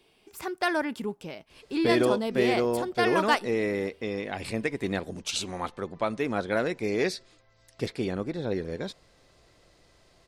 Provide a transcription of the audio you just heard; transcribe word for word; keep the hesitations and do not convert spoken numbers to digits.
삼 달러를 기록해. 일 년 pero, 전에 비해 pero, 천 달러가... Pero bueno, eh, eh, hay gente que tiene algo muchísimo más preocupante y más grave, que es que es que ya no quiere salir de casa.